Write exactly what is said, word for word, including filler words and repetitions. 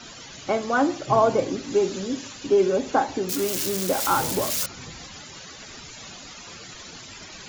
And once all that is ready, they will start to bring in the artwork.